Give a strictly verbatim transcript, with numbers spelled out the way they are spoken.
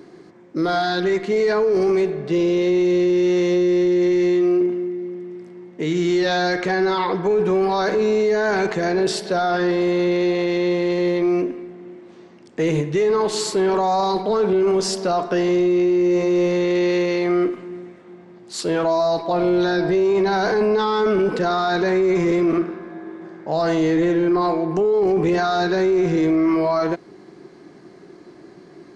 مالك يوم الدين. إياك نعبد وإياك نستعين. اهدنا الصراط المستقيم صراط الذين أنعمت عليهم غير المغضوب عليهم ولا